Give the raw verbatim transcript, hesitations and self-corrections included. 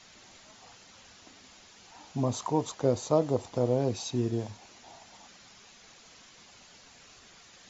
московская сага вторая серия